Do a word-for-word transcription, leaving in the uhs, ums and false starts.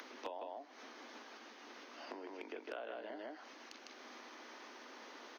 ball. And we can get that in there.